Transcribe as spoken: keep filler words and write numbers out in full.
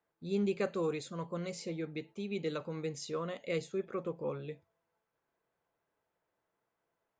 Gli indicatori sono connessi agli obiettivi della Convenzione e ai suoi protocolli.